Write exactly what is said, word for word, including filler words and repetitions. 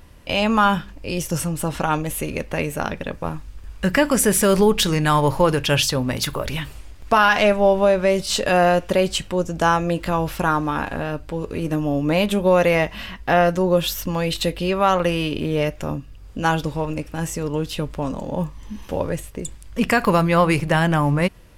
Ema, isto sam sa Frame Sigeta iz Zagreba. Kako ste se odlučili na ovo hodočašće u Međugorje? Pa evo, ovo je već uh, treći put da mi kao Frama uh, pu- idemo u Međugorje. Uh, dugo smo iščekivali i eto, naš duhovnik nas je odlučio ponovo povesti. I kako vam je ovih dana u Međugorju?